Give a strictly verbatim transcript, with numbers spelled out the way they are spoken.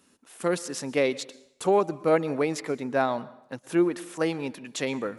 First is engaged, tore the burning wainscoting down, and threw it flaming into the chamber.